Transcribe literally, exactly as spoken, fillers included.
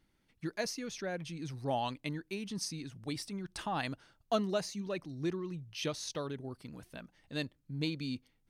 Your S E O strategy is wrong and your agency is wasting your time unless you like literally just started working with them. And then maybe